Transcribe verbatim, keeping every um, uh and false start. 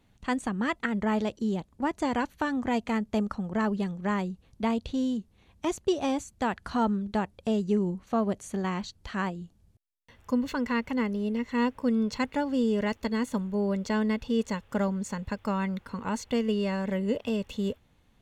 ท่านสามารถอ่านรายละเอียดว่าจะรับฟังรายการเต็มของเราอย่างไรได้ที่ เอส บี เอส ดอท คอม ดอท เอ ยู สแลช ไทย คุณผู้ฟังคะขณะนี้นะคะคุณชัตรวีรัตนสมบูรณ์เจ้าหน้าที่จากกรมสรรพากรของออสเตรเลียหรือ เอ ที